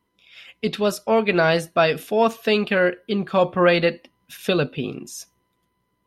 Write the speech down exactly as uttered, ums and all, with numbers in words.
It was organized by Forthinker Incorporated Philippines.